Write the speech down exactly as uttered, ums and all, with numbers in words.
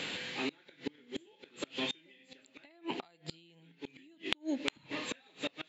эм один, ютуб.